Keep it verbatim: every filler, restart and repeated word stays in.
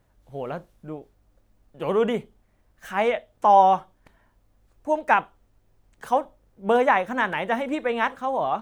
โหแล้วดูเดี๋ยวดูดิใครต่อพ่วงกับเขาเบอร์ใหญ่ขนาดไหนจะให้พี่ไปงัดเขาเหรอ